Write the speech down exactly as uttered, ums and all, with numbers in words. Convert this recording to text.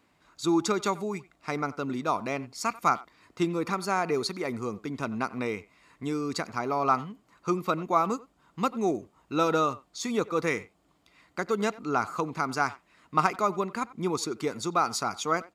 Dù chơi cho vui hay mang tâm lý đỏ đen, sát phạt thì người tham gia đều sẽ bị ảnh hưởng tinh thần nặng nề như trạng thái lo lắng, hưng phấn quá mức, mất ngủ, lờ đờ, suy nhược cơ thể. Cách tốt nhất là không tham gia, mà hãy coi World Cup như một sự kiện giúp bạn xả stress.